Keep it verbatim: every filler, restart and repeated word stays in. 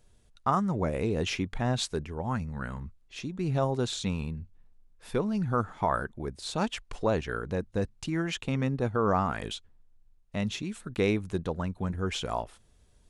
On the way, as she passed the drawing-room, she beheld a scene filling her heart with such pleasure that the tears came into her eyes, and she forgave the delinquent herself.